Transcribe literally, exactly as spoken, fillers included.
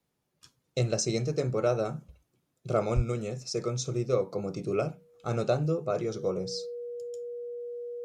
En la siguiente temporada, Ramón Núñez se consolidó como titular, anotando varios goles.